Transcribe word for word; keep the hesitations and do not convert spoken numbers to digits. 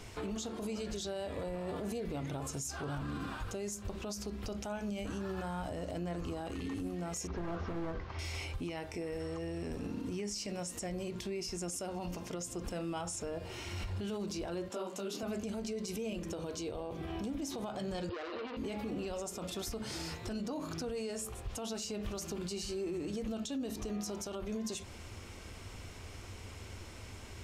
I muszę powiedzieć, że y, uwielbiam pracę z chórami. To jest po prostu totalnie inna energia i inna sytuacja, jak, jak y, jest się na scenie i czuje się za sobą po prostu tę masę ludzi. Ale to, to już nawet nie chodzi o dźwięk, to chodzi o, nie lubię słowa energia, jak mi ją zastąpić. Po prostu ten duch, który jest, to, że się po prostu gdzieś jednoczymy w tym, co, co robimy, coś